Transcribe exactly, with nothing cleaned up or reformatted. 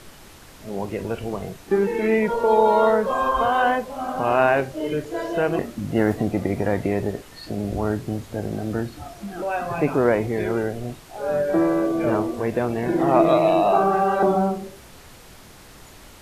And we'll get little Wayne. Two, three, four, five, five, six, seven. Do you ever think it'd be a good idea to sing words instead of numbers? No. I think we're right here. Are we right here? No, way down there. Uh,